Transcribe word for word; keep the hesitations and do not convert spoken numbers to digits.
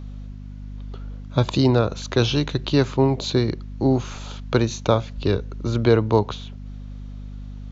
афина скажи какие функции у в приставке sberbox